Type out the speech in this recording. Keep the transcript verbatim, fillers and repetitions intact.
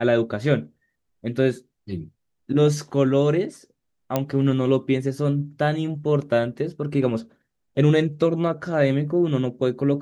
a la educación. Entonces, Sí. los colores, aunque uno no lo piense, son tan importantes porque, digamos, en un entorno académico uno no puede colocar